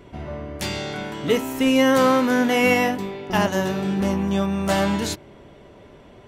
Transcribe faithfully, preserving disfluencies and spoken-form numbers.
Lithium and air, aluminium and